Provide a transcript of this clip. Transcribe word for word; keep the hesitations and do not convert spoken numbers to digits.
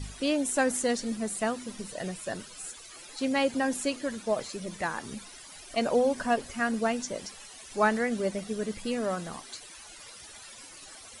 Being so certain herself of his innocence, she made no secret of what she had done, and all Coketown waited, wondering whether he would appear or not.